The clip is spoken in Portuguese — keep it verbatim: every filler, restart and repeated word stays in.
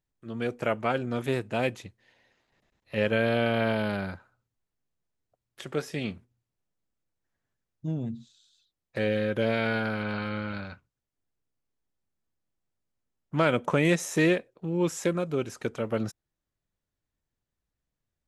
no meu trabalho, na verdade, era tipo assim, Hum, era, mano, conhecer os senadores que eu trabalho. no-